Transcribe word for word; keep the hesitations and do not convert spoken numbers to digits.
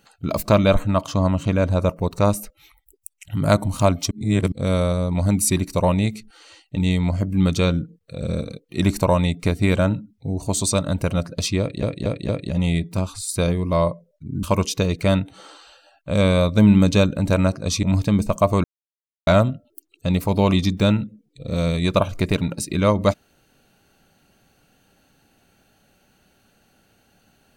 الأفكار اللي راح نناقشوها من خلال هذا البودكاست. معكم خالد شبير، مهندس إلكترونيك، يعني محب المجال إلكترونيك كثيرا، وخصوصا إنترنت الأشياء. يعني التخصص تاعي ولا التخرج تاعي كان ضمن مجال إنترنت الأشياء. مهتم بالثقافة والعام، يعني فضولي جدا، يطرح الكثير من الأسئلة وبحث